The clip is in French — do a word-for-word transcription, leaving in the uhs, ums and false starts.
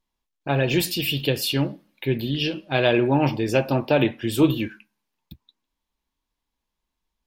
À la justification, que dis-je, à la louange des attentats les plus odieux!